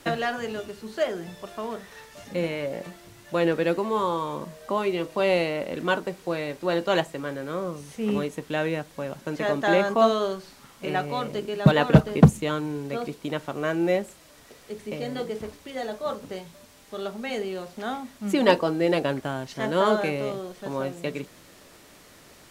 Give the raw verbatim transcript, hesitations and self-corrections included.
Hablar de lo que sucede, por favor. Eh, bueno, pero ¿cómo, cómo vino? Fue, el martes fue, bueno, toda la semana, ¿no? Sí. Como dice Flavia, fue bastante ya complejo. Todos en la corte, que la con corte, la proscripción de Cristina Fernández. Exigiendo eh, que se expida la corte por los medios, ¿no? Sí, una condena cantada ya, ya ¿no? Que, todo, ya como decía Cristina.